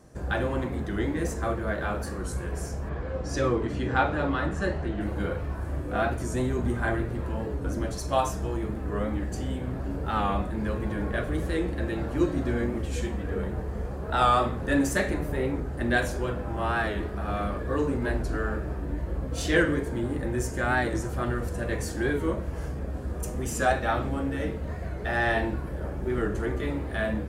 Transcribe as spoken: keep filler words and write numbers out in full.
I don't want to be doing this, how do I outsource this? So if you have that mindset, then you're good. Uh, because then you'll be hiring people as much as possible, you'll be growing your team, um, and they'll be doing everything, and then you'll be doing what you should be doing. Um, then the second thing, and that's what my uh, early mentor shared with me, and this guy is the founder of TEDx Leuven. We sat down one day and we were drinking, and